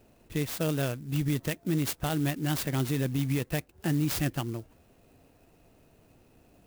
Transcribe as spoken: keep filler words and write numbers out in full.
Puis ça, la bibliothèque municipale, maintenant, c'est rendu la bibliothèque Annie Saint-Arnaud.